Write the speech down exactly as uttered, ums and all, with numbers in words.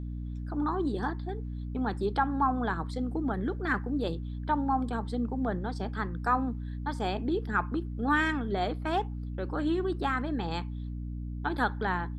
không nói gì hết hết. Nhưng mà chị trông mong là học sinh của mình lúc nào cũng vậy, trông mong cho học sinh của mình nó sẽ thành công, nó sẽ biết học, biết ngoan, lễ phép, rồi có hiếu với cha với mẹ. Nói thật là